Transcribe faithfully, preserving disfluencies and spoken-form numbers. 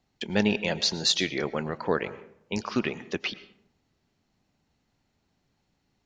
many amps in the studio when recording, including the P